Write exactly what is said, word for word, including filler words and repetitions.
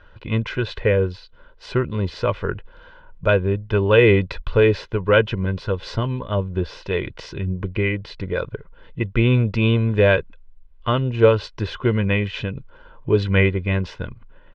Interest has certainly suffered by the delay to place the regiments of some of the states in brigades together, it being deemed that unjust discrimination was made against them.